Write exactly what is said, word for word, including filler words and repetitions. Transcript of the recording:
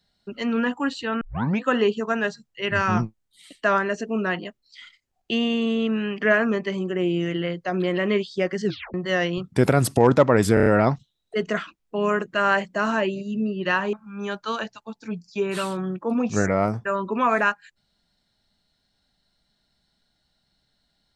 en una excursión en mi colegio cuando eso era, Ujú. estaba en la secundaria. Y mm, realmente es increíble también la energía que se siente ahí. Te transporta, parece, ¿verdad? Te transporta, estás ahí, mirás, y, Dios mío, todo esto construyeron, cómo ¿Verdad? hicieron, cómo habrá